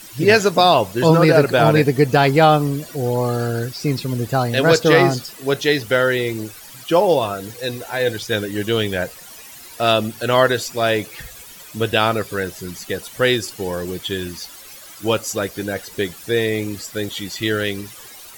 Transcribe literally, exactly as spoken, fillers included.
He has evolved. There's only no doubt the, about only it. Only the Good Die Young or Scenes from an Italian and Restaurant. And what Jay's, what Jay's burying Joel on, and I understand that you're doing that, um, an artist like Madonna, for instance, gets praised for, which is what's like the next big thing, things she's hearing